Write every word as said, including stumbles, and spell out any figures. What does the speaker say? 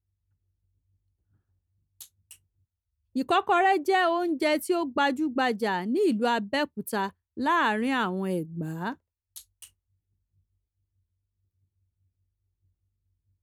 Ìkọ́kọrẹ́ jẹ́ oúnjẹ tí ó gbajúgbajà ní ìlú Abẹ́òkúta láàrin àwọn Ẹ̀gbá.